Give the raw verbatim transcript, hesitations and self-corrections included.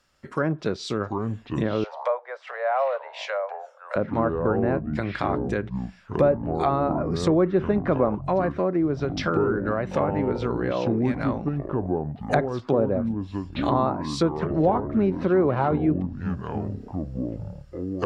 Apprentice, or Apprentice. you know, this bogus reality show that Mark Burnett concocted. But uh, so what'd you think of him? Oh, I thought he was a turd, or I thought he was a real, so you know, you think of him? expletive. Oh, uh, so t- walk me through how you.